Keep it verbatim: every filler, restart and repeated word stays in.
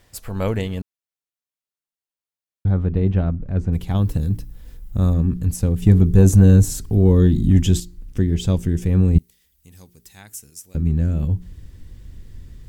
is promoting. And I have a day job as an accountant. Um, and so if you have a business or you're just for yourself or your family need help with taxes, let me know.